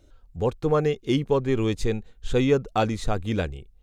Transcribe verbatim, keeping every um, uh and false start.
বর্তমানে এই পদে রয়েছেন সৈয়দ আলি শাহ গিলানী